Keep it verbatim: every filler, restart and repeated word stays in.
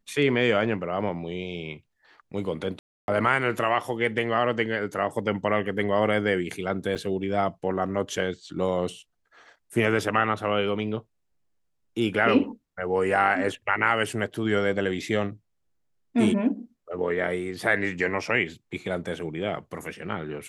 Sí, medio año, pero vamos, muy, muy contento. Además, en el trabajo que tengo ahora, tengo- el trabajo temporal que tengo ahora es de vigilante de seguridad por las noches, los fines de semana, sábado y domingo. Y claro, Sí. me voy a, es una nave, es un estudio de televisión y Ujú. me voy a ir, o sea, ni- yo no soy vigilante de seguridad profesional, yo